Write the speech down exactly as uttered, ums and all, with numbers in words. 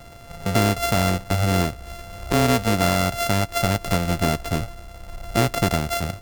दो साल पहले पूरी दीवार साफ साफ हो गई थी। एक ही रात में